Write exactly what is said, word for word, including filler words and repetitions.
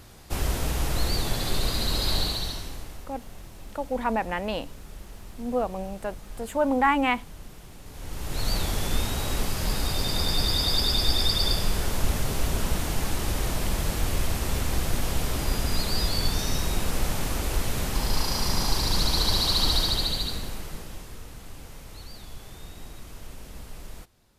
ก็ก็กูทำแบบนั้นนี่เบื่อมึงจะจะช่วยมึงได้ไง